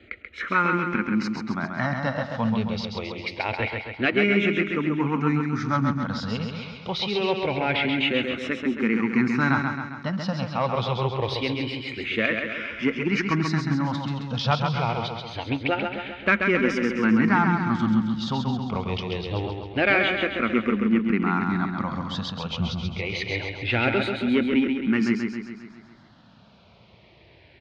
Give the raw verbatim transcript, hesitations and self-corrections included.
Schválí první spotové E T F fondy ve Spojených státech. Naděje, že by k tomu mohlo dojít už velmi brzy, posílilo prohlášení šéfa seku Garyho Genslera. Ten se nechal v rozhovoru pro C N B C slyšet, že i když komise v minulosti řadu žádostí zamítla, tak je ve světle nedávných rozhodnutí soudů prověřuje znovu. Naráží tak pravděpodobně primárně na prohru se společností Grayscale. Žádostí je prý mezi